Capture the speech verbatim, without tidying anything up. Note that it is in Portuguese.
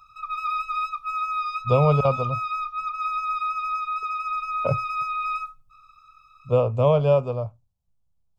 Dá uma olhada lá. Dá, dá uma olhada lá.